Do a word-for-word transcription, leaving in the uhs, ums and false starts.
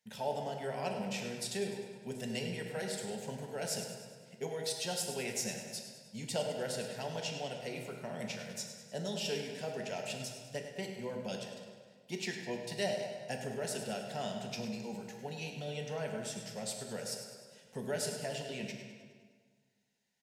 Call them on your auto insurance too, with the Name Your Price tool from Progressive. It works just the way it sounds. You tell Progressive how much you want to pay for car insurance, and they'll show you coverage options that fit your budget. Get your quote today at Progressive dot com to join the over twenty-eight million drivers who trust Progressive. Progressive Casualty Insurance.